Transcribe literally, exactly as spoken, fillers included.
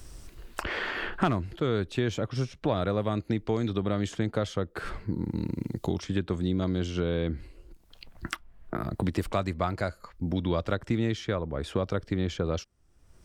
Áno, to je tiež akože relevantný point, dobrá myšlienka, však určite to vnímame, že akoby tie vklady v bankách budú atraktívnejšie, alebo aj sú atraktívnejšie a